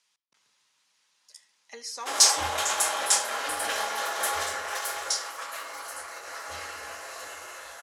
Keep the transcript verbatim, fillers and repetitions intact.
Elle semble